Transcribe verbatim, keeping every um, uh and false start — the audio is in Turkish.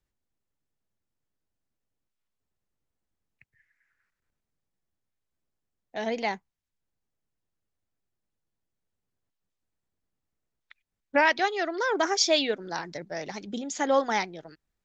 Öyle. Radyon yorumlar daha şey yorumlardır böyle. Hani bilimsel olmayan yorum.